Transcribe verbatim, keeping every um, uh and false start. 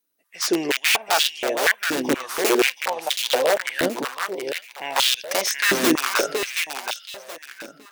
es un lugar variado de colonia por la colonia de artistas de vida.